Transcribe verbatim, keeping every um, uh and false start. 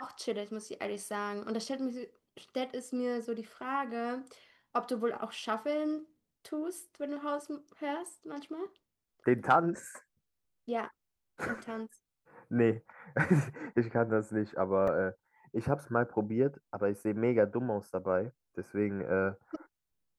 auch chillig, muss ich ehrlich sagen. Und da stellt, mich, stellt es mir so die Frage, ob du wohl auch Shufflen tust, wenn du Haus hörst manchmal? Den Tanz? Ja, den Tanz. Nee, ich kann das nicht, aber äh, ich habe es mal probiert, aber ich sehe mega dumm aus dabei. Deswegen äh,